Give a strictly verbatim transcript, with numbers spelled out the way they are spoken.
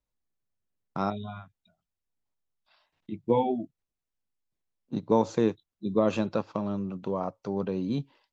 Ah, igual, igual você, igual a gente tá falando do ator aí.